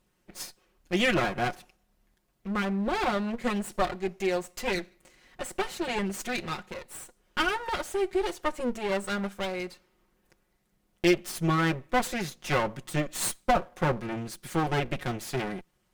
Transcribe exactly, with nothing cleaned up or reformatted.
Are you like that? My mum can spot good deals too, especially in the street markets. I'm not so good at spotting deals, I'm afraid. It's my boss's job to spot problems before they become serious.